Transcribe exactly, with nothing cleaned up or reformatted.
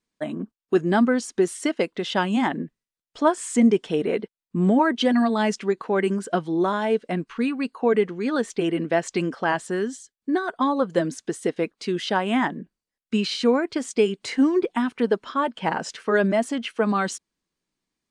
with numbers specific to Cheyenne, plus syndicated, more generalized recordings of live and pre-recorded real estate investing classes, not all of them specific to Cheyenne. Be sure to stay tuned after the podcast for a message from our